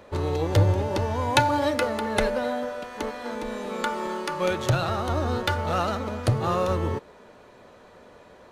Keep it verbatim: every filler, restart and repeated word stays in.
बजा